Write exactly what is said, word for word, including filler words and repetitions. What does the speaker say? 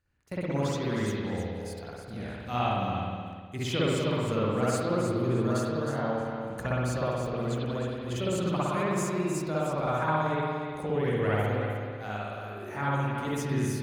take a more serious role this time. Yeah. Um, it shows some of the wrestlers, the wrestlers, how he cut himself. So it shows some behind the scenes stuff about how they choreograph it, uh, how he gets his